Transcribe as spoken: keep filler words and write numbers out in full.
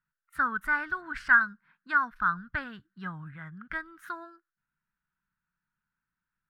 走在路上要防备有人跟踪。